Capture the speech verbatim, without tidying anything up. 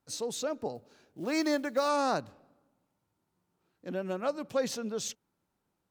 It's so simple. Lean into God. And in another place in this